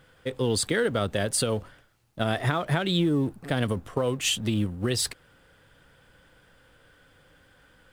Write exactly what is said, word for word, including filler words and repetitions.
a little scared about that. So uh, how, how do you kind of approach the risk